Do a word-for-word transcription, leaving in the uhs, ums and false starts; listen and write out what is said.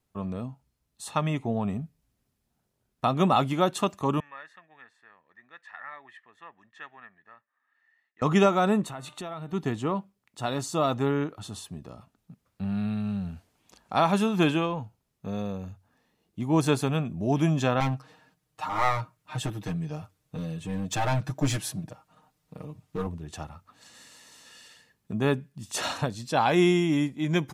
그렇네요. 삼이공오님. 방금 아기가 첫 걸음마에 성공했어요. 어딘가 자랑하고 싶어서 문자 보냅니다. 여기다가는 자식 자랑해도 되죠? 잘했어 아들 하셨습니다. 음, 아 하셔도 되죠. 예, 이곳에서는 모든 자랑 다 하셔도 됩니다. 예, 저희는 자랑 듣고 싶습니다. 여러분들의 자랑. 근데 진짜, 진짜 아이 있는